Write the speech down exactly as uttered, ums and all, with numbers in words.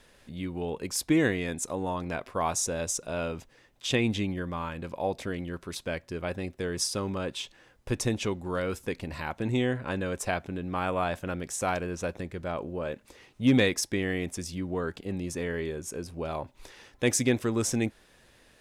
you will experience along that process of changing your mind, of altering your perspective. I think there is so much potential growth that can happen here. I know it's happened in my life, and I'm excited as I think about what you may experience as you work in these areas as well. Thanks again for listening.